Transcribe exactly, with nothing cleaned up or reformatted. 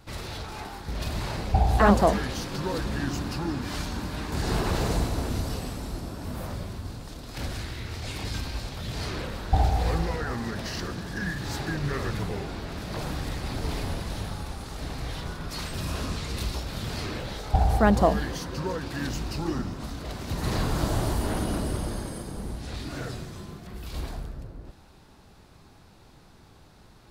Frontal. Annihilation is inevitable. Frontal. My strike is true.